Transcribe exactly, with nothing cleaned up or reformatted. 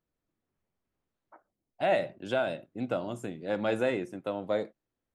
É, já é. Então, assim, é, mas é isso. Então vai.